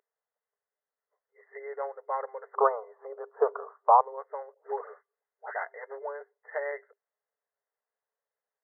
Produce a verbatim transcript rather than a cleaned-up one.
You see it on the bottom of the screen. You see the ticker. Follow us on Twitter. I got everyone's tags